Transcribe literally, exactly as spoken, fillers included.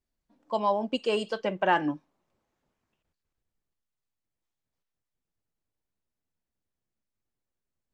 como un piqueíto temprano.